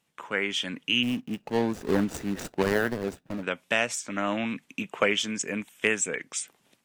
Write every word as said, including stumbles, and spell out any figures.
equation E equals mc squared is one of the best known equations in physics.